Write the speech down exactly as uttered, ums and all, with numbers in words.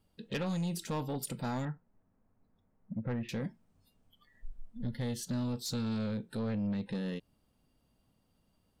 It only needs twelve volts to power, I'm pretty sure. Okay, so now let's uh, go ahead and make a